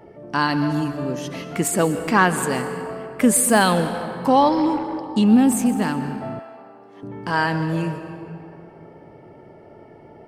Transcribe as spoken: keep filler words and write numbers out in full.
Há amigos que são casa, que são colo e mansidão. Há amigos